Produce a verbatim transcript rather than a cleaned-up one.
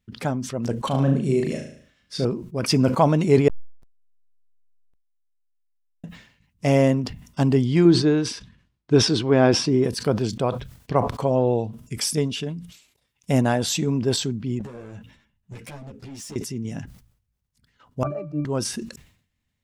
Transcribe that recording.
would come from the common area. So what's in the common area? And under users, this is where I see it's got this dot propcall extension. And I assume this would be the, the kind of presets in here. What I did was